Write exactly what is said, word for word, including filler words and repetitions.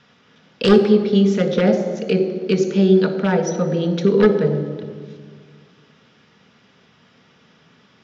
A P P suggests it is paying a price for being too open.